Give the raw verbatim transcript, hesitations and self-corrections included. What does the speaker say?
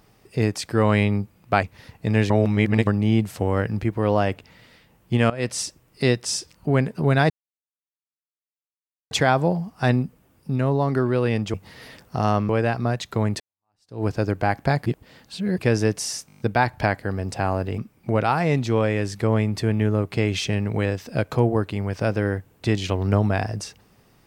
it's growing by, and there's no more need for it. And people are like, you know, it's, it's when, when I travel, I no longer really enjoy, um, enjoy that much going to hostel with other backpackers, because it's the backpacker mentality. What I enjoy is going to a new location with a co-working with other digital nomads.